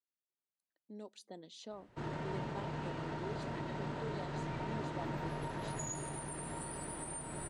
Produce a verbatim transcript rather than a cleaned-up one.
No obstant això, l'impacte de l'indústria petroliera no es va reduir.